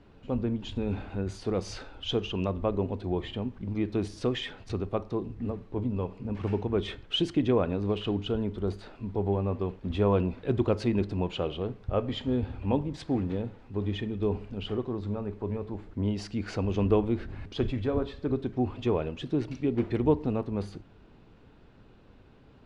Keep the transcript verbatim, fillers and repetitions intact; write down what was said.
Pandemiczny z coraz szerszą nadwagą, otyłością i mówię, to jest coś, co de facto no, powinno prowokować wszystkie działania, zwłaszcza uczelni, która jest powołana do działań edukacyjnych w tym obszarze, abyśmy mogli wspólnie w odniesieniu do szeroko rozumianych podmiotów miejskich, samorządowych przeciwdziałać tego typu działaniom. Czyli to jest jakby pierwotne, natomiast